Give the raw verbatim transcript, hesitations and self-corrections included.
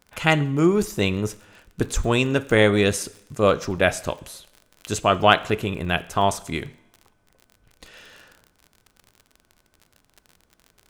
can move things between the various virtual desktops just by right-clicking in that task view.